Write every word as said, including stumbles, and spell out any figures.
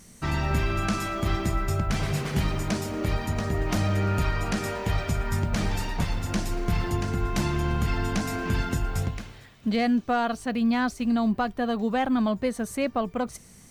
Gent per Serinyà signa un pacte de govern amb el P S C pel pròxim